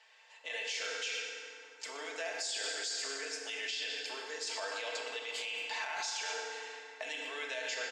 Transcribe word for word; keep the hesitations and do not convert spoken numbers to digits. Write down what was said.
in a church. Through that service, through his leadership, through his heart, he ultimately became pastor and then grew that church